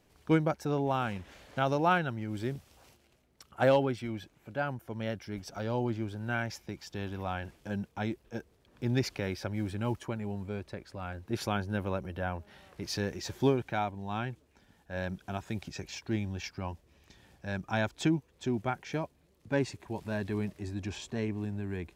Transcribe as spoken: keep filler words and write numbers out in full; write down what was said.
Going back to the line. Now the line I'm using, I always use, for down for my edge rigs, I always use a nice thick sturdy line, and I uh, in this case I'm using oh twenty-one Vertex line. This line's never let me down. It's a, it's a fluorocarbon line, um, and I think it's extremely strong. Um, I have two, two back shot. Basically what they're doing is they're just stabling the rig.